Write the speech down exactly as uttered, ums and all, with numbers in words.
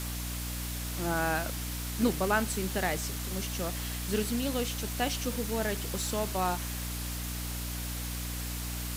ну, балансу інтересів. Тому що зрозуміло, що те, що говорить особа